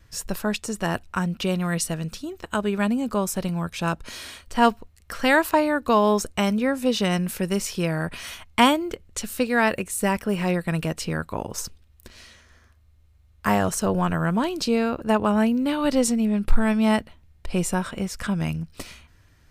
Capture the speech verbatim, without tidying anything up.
So the first is that on January seventeenth, I'll be running a goal setting workshop to help clarify your goals and your vision for this year and to figure out exactly how you're going to get to your goals. I also want to remind you that while I know it isn't even Purim yet, Pesach is coming.